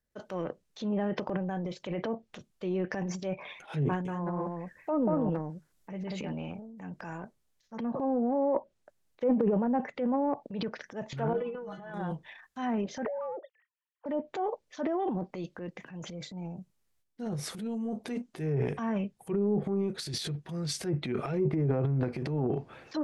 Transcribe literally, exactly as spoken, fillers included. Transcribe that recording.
ちょっと気になるところなんですけれど、とっていう感じで、はい。あの、本の、あれですよね、なんか、その本を全部読まなくても魅力が伝わるようなるほな、ど。はい、それを、それと、それを持っていくって感じですね。じゃあ、それを持っていって、はい。これを翻訳して出版したいというアイデアがあるんだけど、そう